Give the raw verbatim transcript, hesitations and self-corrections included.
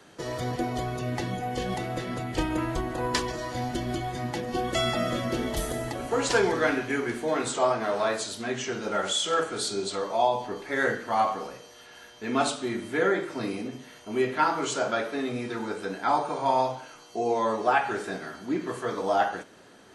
The first thing we're going to do before installing our lights is make sure that our surfaces are all prepared properly. They must be very clean, and we accomplish that by cleaning either with an alcohol or lacquer thinner. We prefer the lacquer.